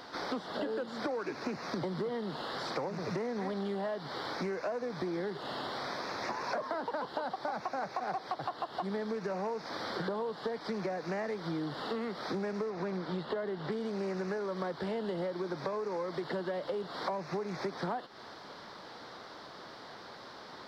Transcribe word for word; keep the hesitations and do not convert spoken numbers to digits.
Just get and, that started. And then, started. Then when you had your other beer, you remember the whole the whole section got mad at you. Mm-hmm. Remember when you started beating me in the middle of my panda head with a boat oar because I ate all forty-six hot